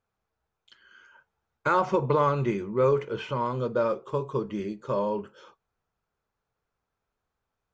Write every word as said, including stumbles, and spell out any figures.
Alpha Blondy wrote a song about Cocody called